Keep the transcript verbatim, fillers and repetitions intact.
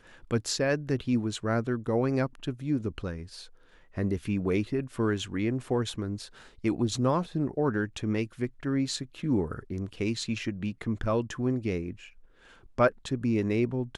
but said that he was rather going up to view the place, and if he waited for his reinforcements, it was not in order to make victory secure in case he should be compelled to engage, but to be enabled